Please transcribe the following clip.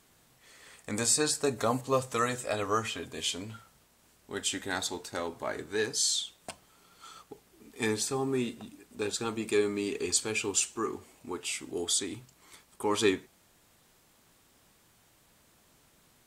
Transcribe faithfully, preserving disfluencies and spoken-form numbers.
And this is the Gunpla thirtieth Anniversary Edition, which you can also tell by this. And it's telling me that it's going to be giving me a special sprue, which we'll see. Of course, a